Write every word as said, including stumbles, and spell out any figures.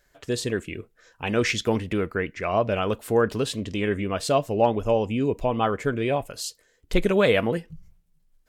to this interview. I know she's going to do a great job, and I look forward to listening to the interview myself along with all of you upon my return to the office. Take it away, Emily.